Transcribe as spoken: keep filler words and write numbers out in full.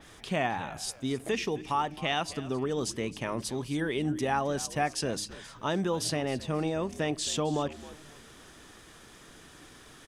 Cast, the official podcast of the Real Estate Council here in Dallas, Texas. I'm Bill San Antonio. Thanks so much.